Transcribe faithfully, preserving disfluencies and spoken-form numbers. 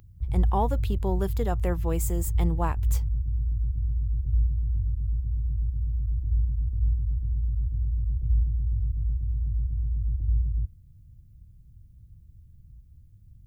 And all the people lifted up their voices and wept.